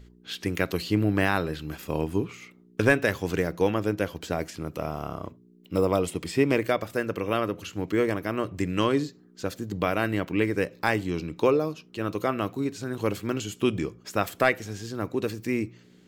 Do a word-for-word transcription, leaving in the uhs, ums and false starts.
στην κατοχή μου με άλλες μεθόδους. Δεν τα έχω βρει ακόμα, δεν τα έχω ψάξει να τα, να τα βάλω στο πι σι. Μερικά από αυτά είναι τα προγράμματα που χρησιμοποιώ για να κάνω denoise σε αυτή την παράνοια που λέγεται Άγιος Νικόλαος και να το κάνω να ακούγεται σαν ηχογραφημένο σε στούντιο. Στα αυτάκια σας εσείς να ακούτε αυτή τη